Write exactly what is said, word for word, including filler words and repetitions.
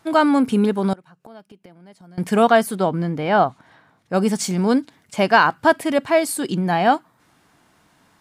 현관문 비밀번호를 바꿔놨기 때문에 저는 들어갈 수도 없는데요. 여기서 질문, 제가 아파트를 팔 수 있나요?